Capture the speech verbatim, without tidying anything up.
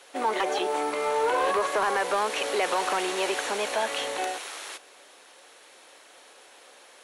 gratuite. Boursorama Banque, la banque en ligne avec son époque.